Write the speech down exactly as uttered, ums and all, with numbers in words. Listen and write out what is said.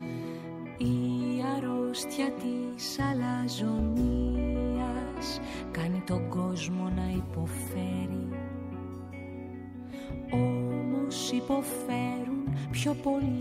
Η αρρώστια της αλαζονίας κάνει τον κόσμο να υποφέρει. Όμως υποφέρουν πιο πολύ